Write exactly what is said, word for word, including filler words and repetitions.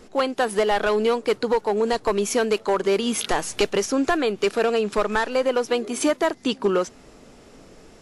cuentas de la reunión que tuvo con una comisión de corderistas que presuntamente fueron a informarle de los veintisiete artículos